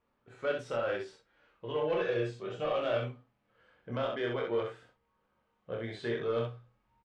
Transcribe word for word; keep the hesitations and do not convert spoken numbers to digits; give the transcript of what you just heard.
thread size. I don't know what it is, but it's not an M. It might be a Whitworth. I don't know if you can see it there.